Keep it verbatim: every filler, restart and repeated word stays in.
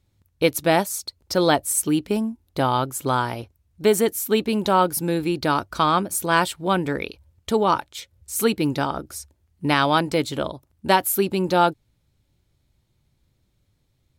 It's best to let sleeping dogs lie. Visit sleepingdogsmovie.com slash Wondery to watch Sleeping Dogs, now on digital. That's Sleeping Dog.